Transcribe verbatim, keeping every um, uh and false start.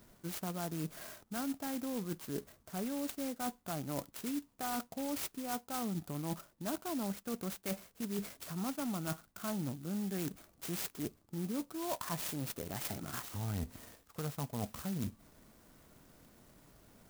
さばり軟体動物多様性学会のツイッター公式アカウントの中の人として日々さまざまな会の分類、知識、魅力を発信していらっしゃいます。はい、福田さん、この会